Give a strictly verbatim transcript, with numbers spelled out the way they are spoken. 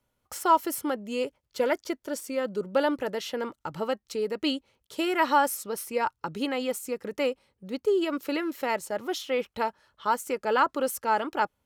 Box office मध्ये चलच्चित्रस्य दुर्बलं प्रदर्शनम् अभवत् चेदपि खेरः स्वस्य अभिनयस्य कृते द्वितीयं फिल्म् फेर् सर्वश्रेष्ठहास्यकलापुरस्कारं प्राप्तवान्।